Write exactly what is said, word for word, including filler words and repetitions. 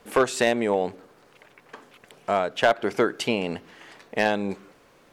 First Samuel uh, chapter thirteen. And